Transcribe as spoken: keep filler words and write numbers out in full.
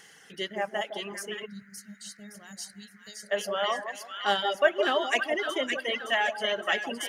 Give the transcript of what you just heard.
We did have that game saved there last week as well. Uh, but, you know, I kind of tend to think that uh, the Vikings